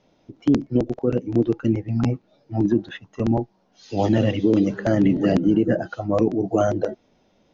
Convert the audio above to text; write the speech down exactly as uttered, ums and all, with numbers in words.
Ati “No gukora imodoka ni bimwe mu byo dufitemo ubunararibonye kandi byagirira akamaro u Rwanda